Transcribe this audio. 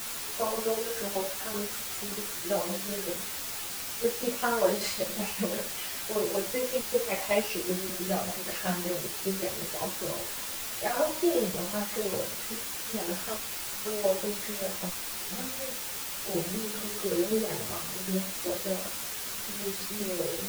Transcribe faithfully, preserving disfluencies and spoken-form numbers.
高中的时候看的书比较那种，就既看文学，但是我我我最近这才开始就是比较去看那种经典的小说。然后电影的话是我之前看过，就是好像是巩俐和葛优演的吧，我觉得我的就是是